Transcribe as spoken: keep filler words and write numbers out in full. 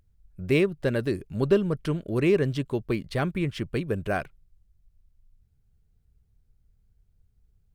தேவ் தனது முதல் மற்றும் ஒரே ரஞ்சி கோப்பை சாம்பியன்ஷிப்பை வென்றார்.